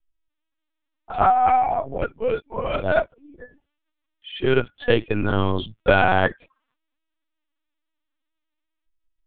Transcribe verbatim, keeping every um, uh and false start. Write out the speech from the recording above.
Ah, what, what, what happened here? Should have taken those back.